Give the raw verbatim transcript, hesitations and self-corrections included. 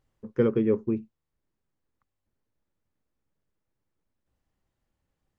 que lo que yo fui.